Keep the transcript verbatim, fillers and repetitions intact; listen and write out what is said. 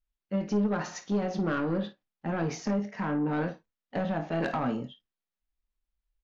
y dirwasgiad mawr, yr oesoedd canol, y rhyfel oer.